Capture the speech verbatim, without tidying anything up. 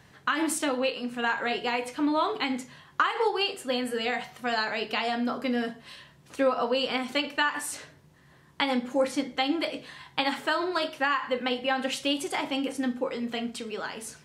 I'm still waiting for that right guy to come along, and I will wait till the ends of the earth for that right guy. I'm not going to throw it away, and I think that's an important thing, that in a film like that that might be understated, I think it's an important thing to realise.